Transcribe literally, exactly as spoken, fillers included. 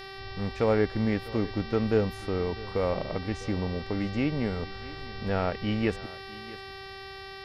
человек имеет стойкую тенденцию к агрессивному поведению, и если